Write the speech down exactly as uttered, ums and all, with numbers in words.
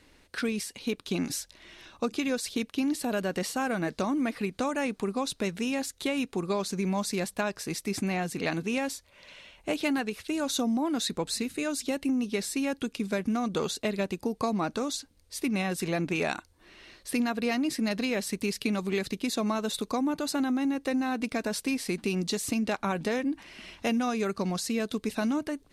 Chris Hipkins. Ο κύριος Hipkins, σαράντα τεσσάρων ετών, μέχρι τώρα υπουργός παιδείας και υπουργός δημόσιας τάξης της Νέας Ζηλανδίας, έχει αναδειχθεί ως ο μόνος υποψήφιος για την ηγεσία του κυβερνώντος Εργατικού Κόμματος στη Νέα Ζηλανδία. Στην αυριανή συνεδρίαση της κοινοβουλευτικής ομάδας του κόμματος αναμένεται να αντικαταστήσει την Jacinda Ardern, ενώ η ορκομοσία του πιθανότατα